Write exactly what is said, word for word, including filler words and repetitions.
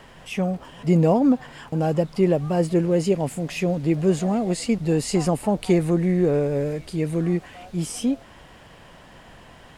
Des normes. On a adapté la base de loisirs en fonction des besoins aussi de ces enfants qui évoluent, euh, qui évoluent ici.